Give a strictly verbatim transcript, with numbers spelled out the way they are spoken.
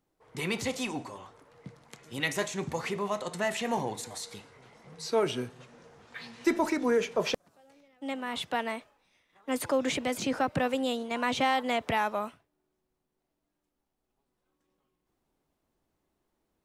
Dej mi třetí úkol. Jinak začnu pochybovat o tvé všemohoucnosti. Cože? Ty pochybuješ o vše... Nemáš, pane. Na lidskou duši bez hříchu a provinění nemá žádné právo.